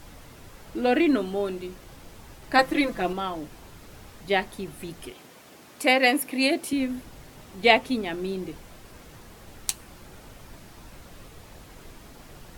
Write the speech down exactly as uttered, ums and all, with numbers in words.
Lauren Omondi, Catherine Kamau, Jackie Vike, Terence Creative, Jackie Nyaminde.